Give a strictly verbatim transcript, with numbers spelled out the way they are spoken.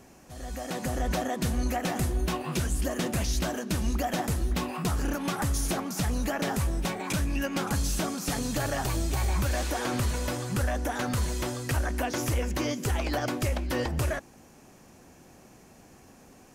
Gara gara gara dımgara, gözleri kaşları dımgara. Bağrımı açsam sen gara, gönlümü açsam sen gara. Bıratam, bıratam, kara kaş sevgi caylap gitti.